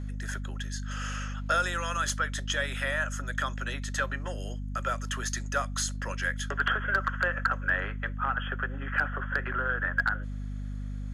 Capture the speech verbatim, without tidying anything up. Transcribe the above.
in difficulties. Earlier on, I spoke to Jay Hare from the company to tell me more about the Twisting Ducks project. Well, the Twisting Ducks Theatre Company, in partnership with Newcastle City Learning and